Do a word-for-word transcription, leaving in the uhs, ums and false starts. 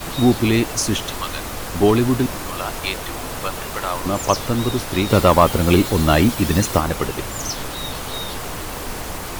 വൂപ്പിലെ സൃഷ്ടിമകൻ ബോളിവുഡിൽ നിന്നുള്ള ഏറ്റവും ബന്ധപ്പെടാവുന്ന പത്തൊൻപത് സ്ത്രീ കഥാപാത്രങ്ങളിൽ ഒന്നായി ഇതിനെ സ്ഥാനപ്പെടുത്തി.